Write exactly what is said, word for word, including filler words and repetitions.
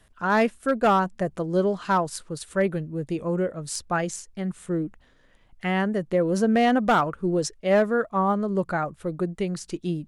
I forgot that the little house was fragrant with the odor of spice and fruit, and that there was a man about who was ever on the lookout for good things to eat.